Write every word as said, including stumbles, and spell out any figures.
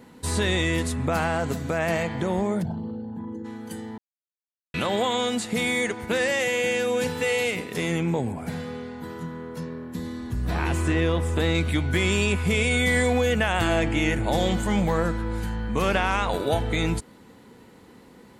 Sits by the back door. No one's here to play with it anymore. I still think you'll be here when I get home from work, but I'll walk into